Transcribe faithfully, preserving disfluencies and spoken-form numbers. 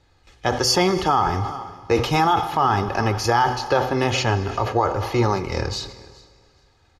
At the same time, they cannot find an exact definition of what a feeling is.